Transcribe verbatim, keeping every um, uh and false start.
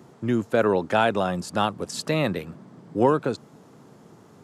New federal guidelines notwithstanding, work